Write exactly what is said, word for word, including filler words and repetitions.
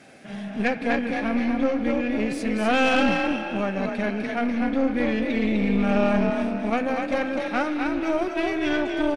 لك الحمد بالإسلام ولك الحمد بالإيمان ولك الحمد بالقرآن.